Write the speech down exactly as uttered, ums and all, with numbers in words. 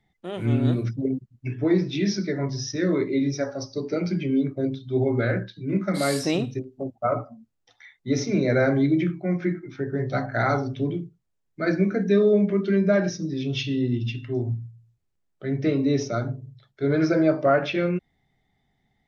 Uhum. Hum, foi depois disso que aconteceu, ele se afastou tanto de mim quanto do Roberto, nunca mais assim, Sim. teve contato. E assim, era amigo de con- fre- frequentar a casa, tudo, mas nunca deu uma oportunidade assim de a gente, tipo, para entender, sabe? Pelo menos da minha parte, eu